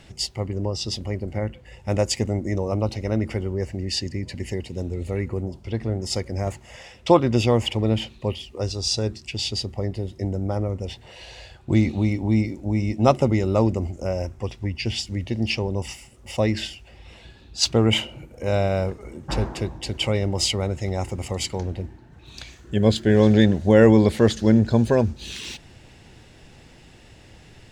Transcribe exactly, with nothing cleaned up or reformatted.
It's probably the most disappointing part, and that's given, you know, I'm not taking any credit away from U C D, to be fair to them. They were very good, particularly in the second half. Totally deserved to win it, but as I said, just disappointed in the manner that we, we, we, we not that we allowed them, uh, but we just, we didn't show enough fight, spirit uh, to, to, to try and muster anything after the first goal went in. You must be wondering, where will the first win come from?